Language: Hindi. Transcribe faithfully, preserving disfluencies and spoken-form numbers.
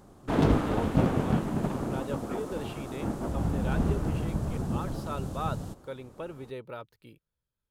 राजा प्रियदर्शी ने अपने राज्याभिषेक के आठ साल बाद कलिंग पर विजय प्राप्त की।